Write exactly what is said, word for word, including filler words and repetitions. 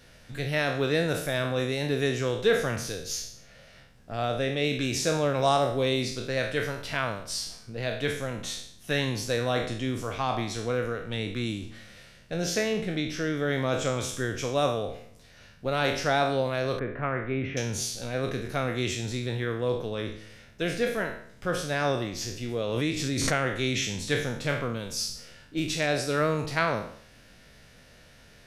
You can have within the family the individual differences. Uh, they may be similar in a lot of ways, but they have different talents. They have different things they like to do for hobbies or whatever it may be. And the same can be true very much on a spiritual level. When I travel and I look at congregations, and I look at the congregations even here locally, there's different personalities, if you will, of each of these congregations, different temperaments. Each has their own talent.